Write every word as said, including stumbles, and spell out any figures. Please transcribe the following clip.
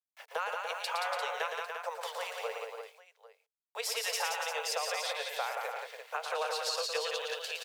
Not entirely, not completely. We see this happening in salvation, in fact, and Pastor Alex is so diligent to teach